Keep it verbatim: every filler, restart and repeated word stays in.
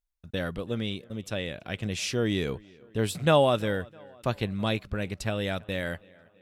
there. But let me let me tell you, I can assure you, there's no other fucking Mike Brancatelli out there